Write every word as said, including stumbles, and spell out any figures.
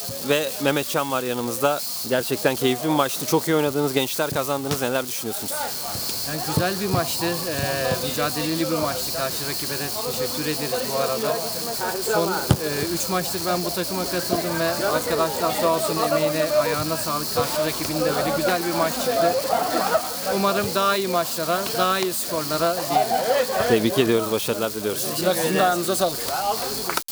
ve Mehmetcan var yanımızda. Gerçekten keyifli bir maçtı. Çok iyi oynadınız, gençler kazandınız. Neler düşünüyorsunuz? Yani güzel bir maçtı. Ee, mücadeleli bir maçtı. Karşı rakibe de teşekkür ederiz bu arada. Son üç e, maçtır ben bu takıma katıldım ve arkadaşlar sağ olsun emeğine, ayağına sağlık. Karşı rakibin de böyle güzel bir maç çıktı. Umarım daha iyi maçlara, daha iyi skorlara diyelim. Tebrik ediyoruz, başarılar diliyoruz. Sizin de ayağınıza sağlık.